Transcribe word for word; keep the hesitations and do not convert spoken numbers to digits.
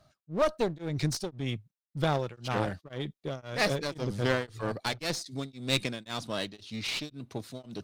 what they're doing can still be valid or not, sure. right? Uh, that's that's a very verb. I guess when you make an announcement like this, you shouldn't perform the